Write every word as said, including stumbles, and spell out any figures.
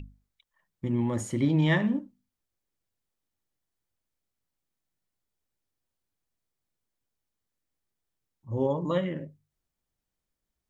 من الممثلين يعني. هو والله